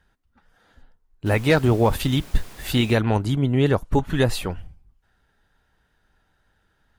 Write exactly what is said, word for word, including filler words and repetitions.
La guerre du roi Philippe fit également diminuer leur population.